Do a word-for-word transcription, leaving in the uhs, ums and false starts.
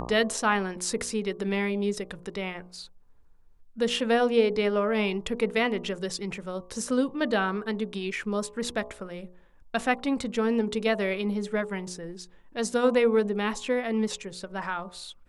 Dead silence succeeded the merry music of the dance. The Chevalier de Lorraine took advantage of this interval to salute Madame and De Guiche most respectfully, affecting to join them together in his reverences, as though they were the master and mistress of the house.